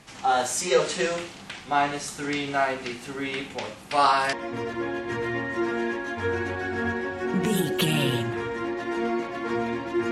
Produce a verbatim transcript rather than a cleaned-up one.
Uh, C O two minus three ninety-three point five. The game.